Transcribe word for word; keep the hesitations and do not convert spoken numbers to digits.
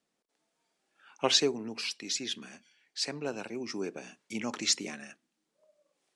El seu gnosticisme sembla d'arrel jueva i no cristiana.